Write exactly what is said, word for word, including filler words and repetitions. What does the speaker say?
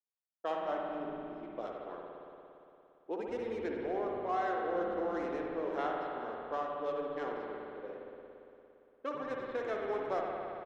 Croc I Q P C platform. We'll be getting even more fire, oratory, and info hacks from our Croc-loving counselors today. Don't forget to check out the one class